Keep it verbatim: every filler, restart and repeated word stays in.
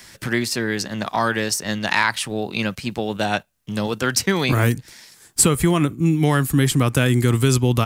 producers and the artists and the actual, you know, people that know what they're doing. Right. So if you want more information about that, you can go to visible dot